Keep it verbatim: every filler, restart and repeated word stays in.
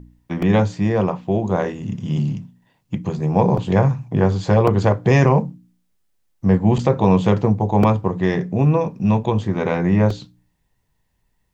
vivir así a la fuga y, y, y pues ni modo, ya, ya sea lo que sea, pero me gusta conocerte un poco más porque uno, no considerarías